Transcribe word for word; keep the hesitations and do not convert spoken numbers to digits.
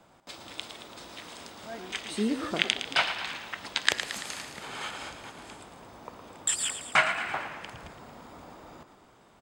Тихо.